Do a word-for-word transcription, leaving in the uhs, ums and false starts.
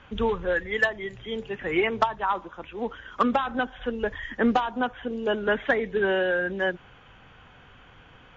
دوه ليله ليلتين ثلاثه ايام بعد يعاودوا يخرجوه. من بعد نفس ال... من بعد نفس السيد